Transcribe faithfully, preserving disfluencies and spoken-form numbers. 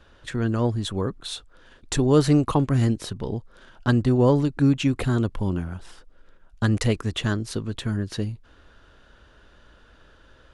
and all his works, to us incomprehensible, and do all the good you can upon earth, and take the chance of eternity.